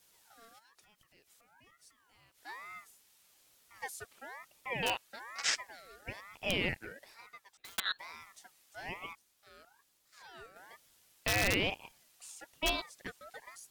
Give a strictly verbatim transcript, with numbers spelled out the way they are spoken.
Surprised at the last